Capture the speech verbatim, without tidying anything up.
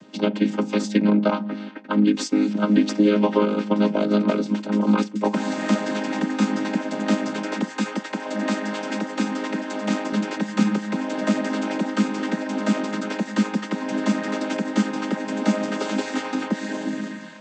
Ich natürlich verfestigen und da am liebsten, am liebsten jede Woche von dabei sein, weil das macht dann am meisten Bock.